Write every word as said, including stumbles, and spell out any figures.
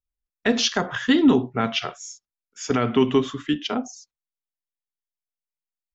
Eĉ kaprino plaĉas, se la doto sufiĉas.